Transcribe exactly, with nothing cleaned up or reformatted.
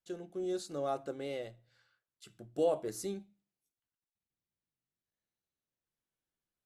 Eu não conheço, não. Ela também é tipo pop, assim?